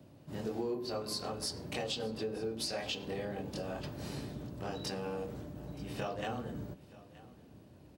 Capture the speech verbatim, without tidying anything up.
And the whoops, I was I was catching him through the hoop section there, and uh, but uh, he fell down and.